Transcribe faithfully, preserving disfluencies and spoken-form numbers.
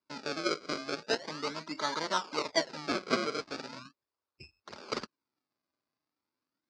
Hemendik aurrera gertatzen da.